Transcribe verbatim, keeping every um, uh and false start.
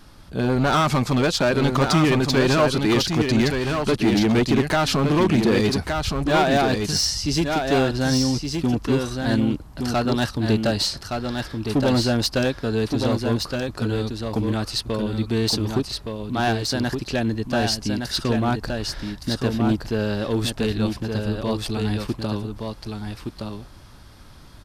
Uh, na aanvang van de wedstrijd en een kwartier in de tweede helft, het eerste kwartier, dat jullie een beetje de kaas van het brood lieten eten. Ja, ja, het is, je ziet het, uh, we zijn een jonge, jonge ploeg en het gaat dan echt om details. Het gaat dan echt om details. Voetballen zijn we sterk, dat weten we zelf ook. Sterk, kunnen we combinatiespel, die beheersen we goed. Maar ja, het zijn echt die kleine details die het verschil maken. Net even niet overspelen of net even de bal te lang aan je voet houden.